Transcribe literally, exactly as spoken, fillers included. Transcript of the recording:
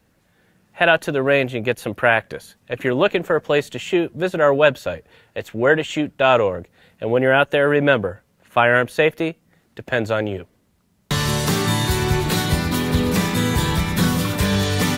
Head out to the range and get some practice. If you're looking for a place to shoot, visit our website. It's where to shoot dot org. And when you're out there, remember, firearm safety depends on you.